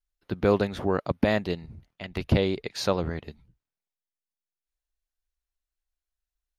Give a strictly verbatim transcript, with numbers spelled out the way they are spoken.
the buildings were abandoned and decay accelerated.